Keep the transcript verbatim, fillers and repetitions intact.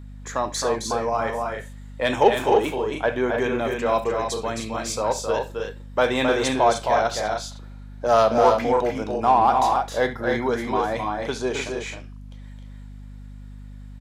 Trump saved my life. life. And hopefully, and hopefully I do a I good do enough a good job, job of explaining, explaining myself, myself that by the end by of this, end podcast, podcast uh, more, uh, people more people than not agree, agree with, with my, my position. position.